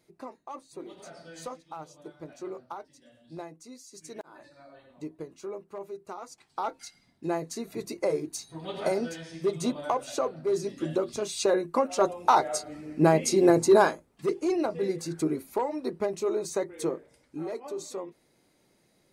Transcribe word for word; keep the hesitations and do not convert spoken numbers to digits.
become obsolete, such as the Petroleum Act nineteen sixty-nine, the Petroleum Profit Tax Act nineteen fifty-eight, and the Deep Offshore Basin Production Sharing Contract Act nineteen ninety-nine. The inability to reform the petroleum sector led to some